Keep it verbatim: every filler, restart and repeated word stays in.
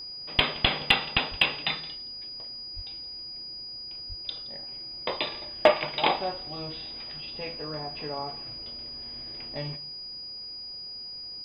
There. Once that's loose, just take the ratchet off and